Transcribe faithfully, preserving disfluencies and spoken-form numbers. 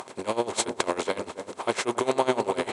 "No," said Tarzan, "I shall go my own way.